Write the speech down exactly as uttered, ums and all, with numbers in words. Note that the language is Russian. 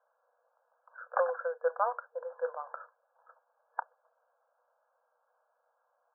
Что лучше, Сбербанк или Сбербанк?